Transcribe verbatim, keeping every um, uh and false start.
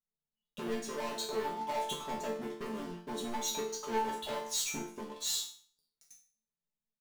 The later article, After Contact with Women, was more skeptical of Taft's truthfulness.